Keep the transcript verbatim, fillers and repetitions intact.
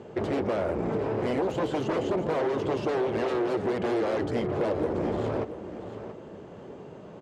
T-Man. He uses his awesome powers to solve your everyday I T problems.